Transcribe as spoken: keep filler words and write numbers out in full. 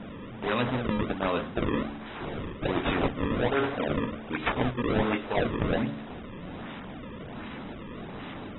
The only thing we need to know is the root. So we choose order, we simply plug it in.